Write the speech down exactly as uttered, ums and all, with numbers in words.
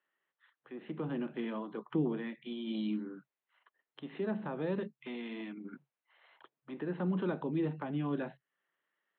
Principios de, no- eh, de octubre y quisiera saber, eh, me interesa mucho la comida española,